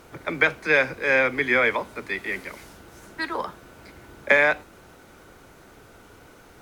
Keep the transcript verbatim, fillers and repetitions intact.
en bättre eh, miljö i vattnet egentligen. Hur då? Eh,